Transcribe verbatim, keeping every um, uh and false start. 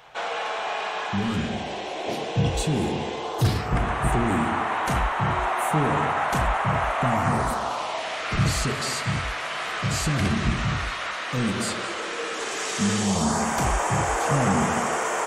One, two, three, four, five, six, seven, eight, nine, ten.